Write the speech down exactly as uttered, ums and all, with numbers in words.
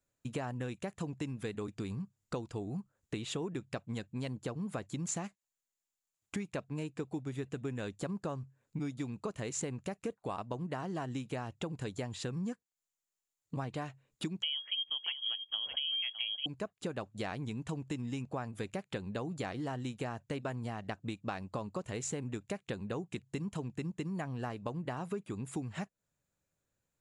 Liga nơi các thông tin về đội tuyển, cầu thủ, tỷ số được cập nhật nhanh chóng và chính xác. Truy cập ngay cubvtbn chấm com, người dùng có thể xem các kết quả bóng đá La Liga trong thời gian sớm nhất. Ngoài ra, chúng cung cấp cho độc giả những thông tin liên quan về các trận đấu giải La Liga Tây Ban Nha. Đặc biệt bạn còn có thể xem được các trận đấu kịch tính thông tin tính năng live bóng đá với chuẩn Full hát đê.